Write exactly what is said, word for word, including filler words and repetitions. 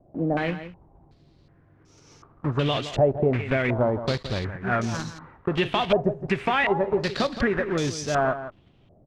you know. There's a lot to take in very, very quickly. Um, the Defiant, but Defiant is a, is a company that was uh,